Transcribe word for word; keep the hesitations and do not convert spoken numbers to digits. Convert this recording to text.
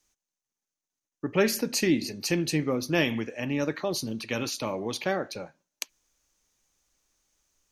Replace the T's in Tim Tebow's name with any other consonant to get a Star Wars character.